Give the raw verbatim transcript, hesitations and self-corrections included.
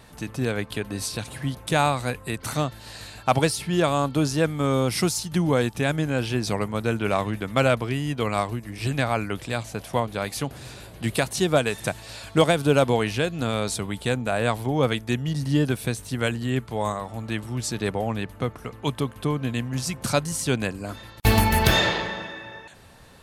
T T avec des circuits cars et trains. À Bressuire, un deuxième Chaussy-Doux a été aménagé sur le modèle de la rue de Malabry, dans la rue du Général Leclerc, cette fois en direction du quartier Valette. Le rêve de l'aborigène, ce week-end à Hervaux, avec des milliers de festivaliers pour un rendez-vous célébrant les peuples autochtones et les musiques traditionnelles.